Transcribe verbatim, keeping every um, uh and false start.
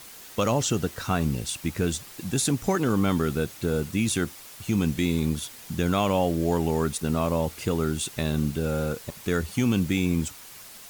but also the kindness, because it's important to remember that uh, these are human beings. They're not all warlords. They're not all killers, and uh, they're human beings